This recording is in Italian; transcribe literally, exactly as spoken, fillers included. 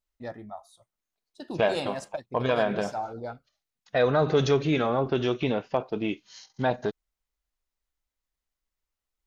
al ribasso. Se tu tieni e certo, aspetti che quello ovviamente. salga, È un autogiochino, un autogiochino è fatto di mettere